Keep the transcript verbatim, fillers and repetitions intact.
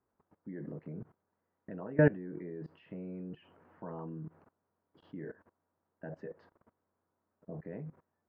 weird looking. And all you got to do is change from here. That's it. Okay?